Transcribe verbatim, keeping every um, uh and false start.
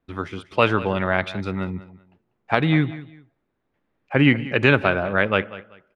versus pleasurable interactions, and then how do you how do you identify that, right? Like